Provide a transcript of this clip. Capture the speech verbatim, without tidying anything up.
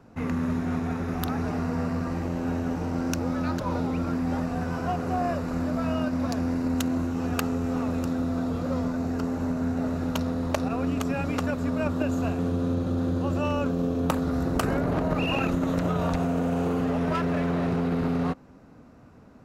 Závodníci na místa, připravte se. Pozor.